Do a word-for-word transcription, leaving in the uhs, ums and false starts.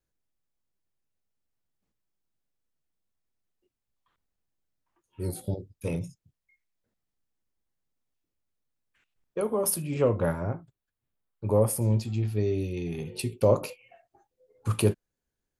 Eu fico tenso. Eu gosto de jogar, gosto muito de ver TikTok, porque